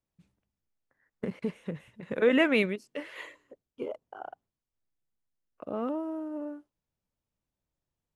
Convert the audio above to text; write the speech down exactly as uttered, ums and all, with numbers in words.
Öyle miymiş? Ya, aa,